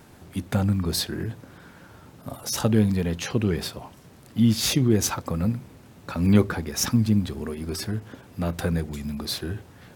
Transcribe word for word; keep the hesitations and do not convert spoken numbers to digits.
있다는 것을 사도행전의 초도에서 이 치유의 사건은 강력하게 상징적으로 이것을 나타내고 있는 것을